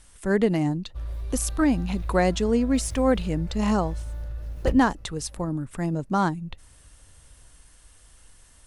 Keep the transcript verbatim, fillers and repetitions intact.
Ferdinand, the spring had gradually restored him to health, but not to his former frame of mind.